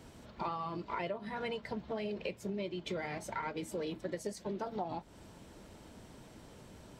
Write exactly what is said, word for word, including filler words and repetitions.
Um, I don't have any complaint. It's a midi dress, obviously, but this is from the loft.